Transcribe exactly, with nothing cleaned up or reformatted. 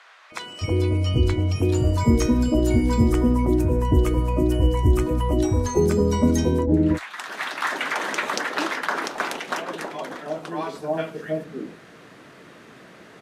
Across the country.